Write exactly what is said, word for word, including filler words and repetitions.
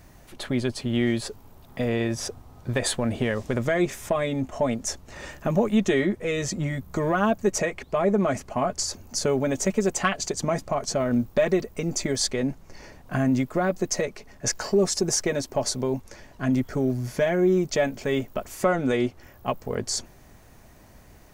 tweezer to use is this one here with a very fine point. And what you do is you grab the tick by the mouth parts. So when the tick is attached, its mouth parts are embedded into your skin, and you grab the tick as close to the skin as possible and you pull very gently but firmly upwards.